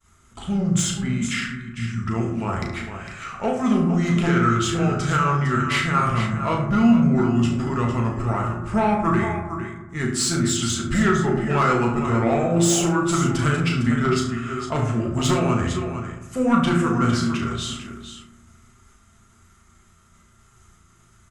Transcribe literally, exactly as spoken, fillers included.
Crude speech you don't like. Over the weekend in a small town near Chatham, a billboard was put up on a private property. It's since disappeared, but while up it got all sorts of attention because of what was on it. Four different messages.